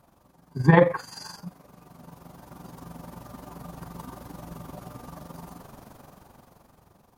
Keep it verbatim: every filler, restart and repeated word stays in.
sechs,